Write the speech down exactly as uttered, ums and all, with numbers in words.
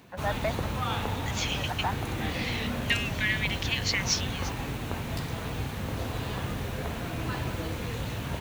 Sí. No, pero mire que, o sea, sí es